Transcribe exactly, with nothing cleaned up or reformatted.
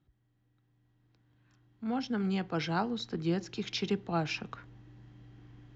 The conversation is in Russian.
можно мне пожалуйста детских черепашек